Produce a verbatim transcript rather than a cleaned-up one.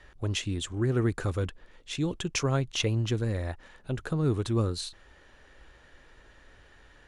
When she is really recovered, she ought to try change of air and come over to us.